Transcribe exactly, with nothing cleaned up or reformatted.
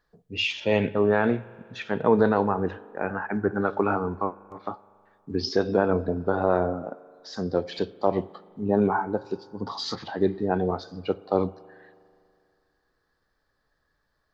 مش فان قوي يعني، مش فان قوي ان انا اقوم اعملها يعني. انا احب ان انا اكلها من بره، بالذات بقى لو جنبها سندوتشات طرب، اللي هي المحلات اللي بتبقى متخصصة في الحاجات دي يعني، مع سندوتشات طرب.